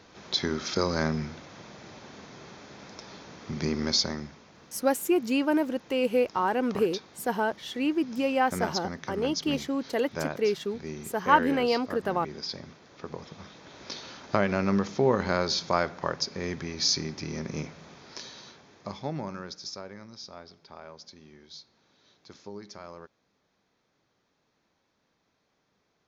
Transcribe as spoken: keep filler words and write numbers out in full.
to fill in the missing. स्वस्य जीवनवृत्तेः आरम्भे सः श्रीविद्यया सह अनेकेषु चलच्चित्रेषु सहाभिनयं कृतवान्. All right, now number four has five parts: A, B, C, D, and E. A homeowner is deciding on the size of tiles to use to fully tile a